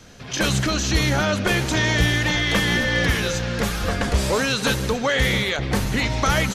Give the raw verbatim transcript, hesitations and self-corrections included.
Just cause she has big titties, or is it the way he bites?